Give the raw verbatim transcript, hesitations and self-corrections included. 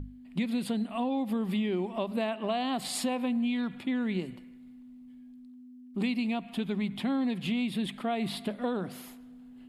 gives us an overview of that last seven-year period leading up to the return of Jesus Christ to earth